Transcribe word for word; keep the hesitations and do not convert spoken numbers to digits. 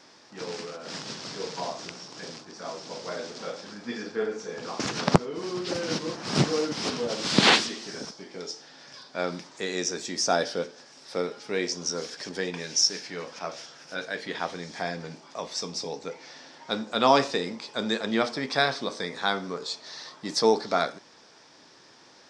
your uh, your partners in this Alpha where the person with a disability and not like, oh no, it's ridiculous because um, it is, as you say, for, for for reasons of convenience. If you have uh, if you have an impairment of some sort, that and and I think and the, and you have to be careful. I think how much you talk about